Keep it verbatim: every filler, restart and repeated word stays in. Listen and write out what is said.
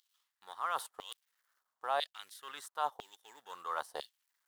মহাৰাষ্ট্ৰত প্ৰায় আঠচল্লিছটা সৰু সৰু বন্দৰ আছে।